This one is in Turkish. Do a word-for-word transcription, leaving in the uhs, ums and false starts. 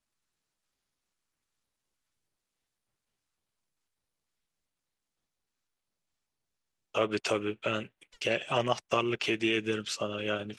Tabii tabii, ben ge- anahtarlık hediye ederim sana yani.